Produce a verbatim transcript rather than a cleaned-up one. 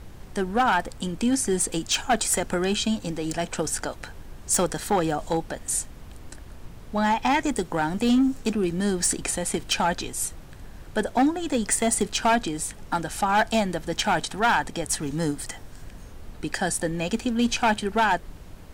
The rod induces a charge separation in the electroscope, so the foil opens. When I added the grounding, it removes excessive charges, but only the excessive charges on the far end of the charged rod gets removed. Because the negatively charged rod